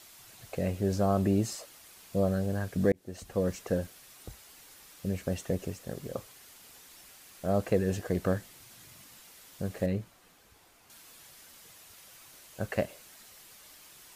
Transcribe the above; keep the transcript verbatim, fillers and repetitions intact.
Okay, here's zombies. Hold on, I'm gonna have to break this torch to finish my staircase. There we go. Okay, there's a creeper. Okay. Okay.